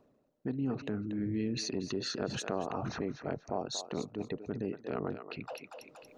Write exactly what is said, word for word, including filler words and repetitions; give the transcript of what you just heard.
Many of the reviews in this app store are fake bypass to manipulate the ranking.